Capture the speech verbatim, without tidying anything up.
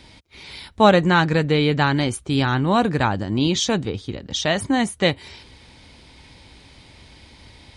Pored nagrade jedanaesti januar grada Niša dve hiljade šesnaeste.